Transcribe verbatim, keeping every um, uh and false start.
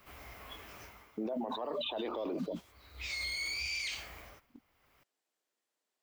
لا ما اتفرجتش عليه خالص ده.